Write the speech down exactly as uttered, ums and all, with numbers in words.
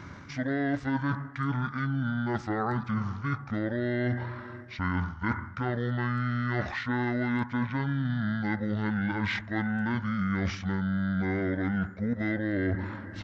فذكر إن نفعت الذكرى سيذكر من يخشى ويتجنبها الأشقى الذي يصلى النار الكبرى